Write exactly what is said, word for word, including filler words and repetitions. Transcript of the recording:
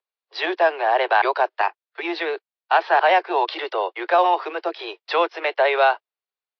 絨毯があればよかった。冬中、朝早く起きると床を踏むとき、超冷たいわ。